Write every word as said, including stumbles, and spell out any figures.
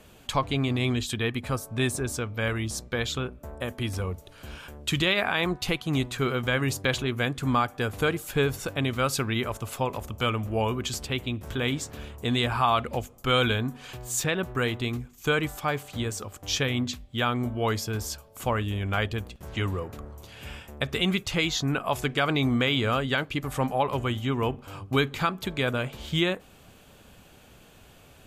talking in English today because this is a very special episode. Today I am taking you to a very special event to mark the thirty-fifth anniversary of the fall of the Berlin Wall, which is taking place in the heart of Berlin, celebrating thirty-five years of change, young voices for a united Europe. At the invitation of the governing mayor, young people from all over Europe will come together here